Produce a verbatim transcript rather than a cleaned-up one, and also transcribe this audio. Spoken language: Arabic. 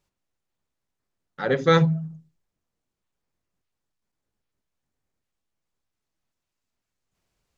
عارفها؟